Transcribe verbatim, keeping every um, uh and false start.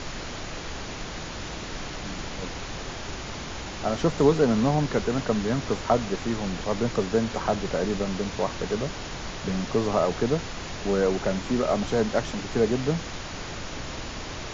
انا شفت جزء منهم كان تقريبا كان بينقذ حد فيهم، مش عارف بينقذ بنت حد تقريبا، بنت واحده كده بينقذها او كده، و- وكان في بقى مشاهد اكشن كتيره جدا.